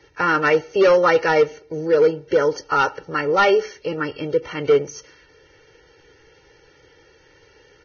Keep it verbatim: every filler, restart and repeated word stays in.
Um, I feel like I've really built up my life and my independence